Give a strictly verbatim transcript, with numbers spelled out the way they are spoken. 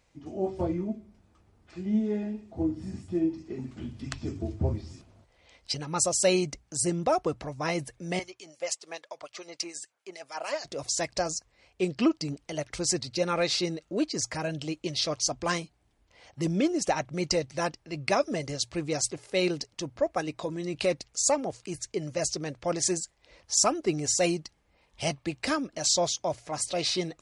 to offer you clear, consistent and predictable policy. Chinamasa said Zimbabwe provides many investment opportunities in a variety of sectors, including electricity generation, which is currently in short supply. The minister admitted that the government has previously failed to properly communicate some of its investment policies, something he said had become a source of frustration